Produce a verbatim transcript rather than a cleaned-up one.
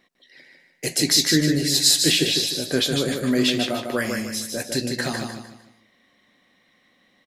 It's extremely suspicious that there's no information about brains that didn't come.